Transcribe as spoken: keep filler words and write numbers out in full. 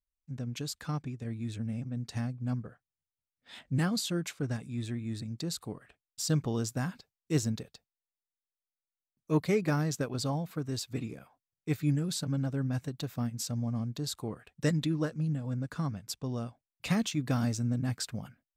Them just copy their username and tag number. Now search for that user using Discord. Simple as that, isn't it? Okay guys, that was all for this video. If you know some another method to find someone on Discord, then do let me know in the comments below. Catch you guys in the next one.